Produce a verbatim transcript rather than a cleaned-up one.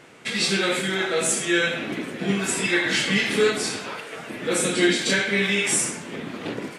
Ich bin dafür, dass wir Bundesliga gespielt wird, dass natürlich Champions Leagues